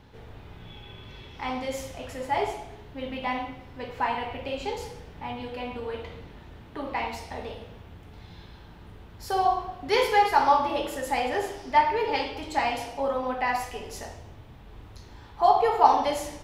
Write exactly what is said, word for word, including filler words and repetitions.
And this exercise will be done with five repetitions, and you can do it two times a day. So these were some of the exercises that will help the child's oromotor skills. Hope you found this